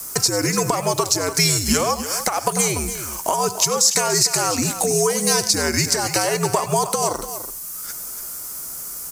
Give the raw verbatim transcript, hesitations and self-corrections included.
Ngajari numpak motor Jati, yo tak pengen. Ojo sekali-sekali kue ngajari cakae numpak motor.